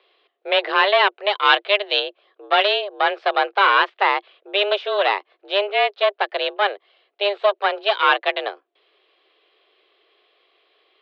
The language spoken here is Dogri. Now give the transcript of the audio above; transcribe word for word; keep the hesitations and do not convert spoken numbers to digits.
मेघालय अपने आर्किड दी बड़ी बन-सबन्नता आस्तै भी मशहूर ऐ, जिंदे च तकरीबन तीन सौ पंजी आर्किड न।